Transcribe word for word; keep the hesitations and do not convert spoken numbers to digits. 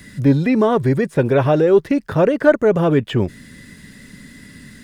દિલ્હીમાં વિવિધ સંગ્રહાલયોથી ખરેખર પ્રભાવિત છું.